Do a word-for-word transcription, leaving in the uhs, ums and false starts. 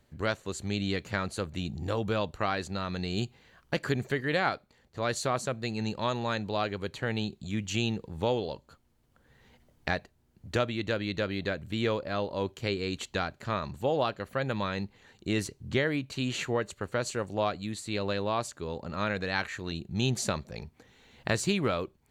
breathless media accounts of the Nobel Prize nominee, I couldn't figure it out till I saw something in the online blog of attorney Eugene Volokh at w w w dot volokh dot com. Volokh, a friend of mine, is Gary T. Schwartz Professor of Law at U C L A Law School, an honor that actually means something. As he wrote,